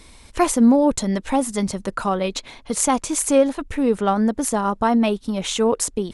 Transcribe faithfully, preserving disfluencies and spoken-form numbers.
Professor Morton, the president of the college, had set his seal of approval on the bazaar by making a short speech.